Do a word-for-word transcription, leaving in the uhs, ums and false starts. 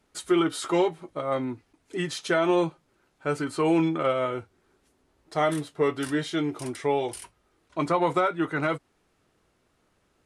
It's Philip Scope. Um, each channel has its own uh, times per division control. On top of that, you can have